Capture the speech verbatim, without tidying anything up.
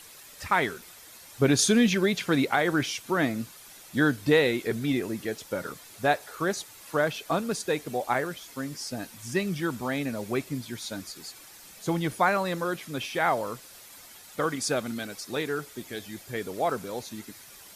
tired. But as soon as you reach for the Irish Spring, your day immediately gets better. That crisp, fresh, unmistakable Irish Spring scent zings your brain and awakens your senses. So when you finally emerge from the shower thirty-seven minutes later, because you pay the water bill so you can